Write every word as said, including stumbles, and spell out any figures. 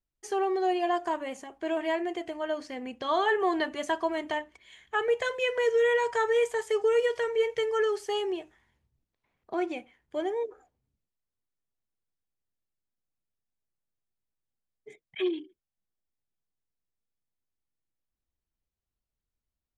solo me dolía la cabeza, pero realmente tengo leucemia y todo el mundo empieza a comentar, a mí también me duele la cabeza, seguro yo también tengo leucemia. Oye, ponen un...